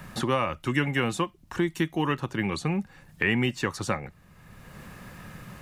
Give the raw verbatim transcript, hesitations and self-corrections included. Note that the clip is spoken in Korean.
선수가 두 경기 연속 프리킥 골을 터뜨린 것은 에이미치 역사상